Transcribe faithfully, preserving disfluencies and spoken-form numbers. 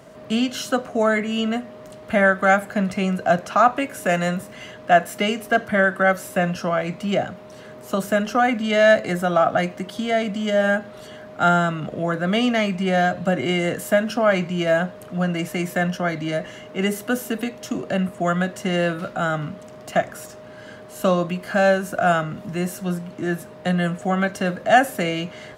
Each supporting paragraph contains a topic sentence that states the paragraph's central idea. So central idea is a lot like the key idea um, or the main idea, but it, central idea, when they say central idea, it is specific to informative um, text. So because um, this was is an informative essay,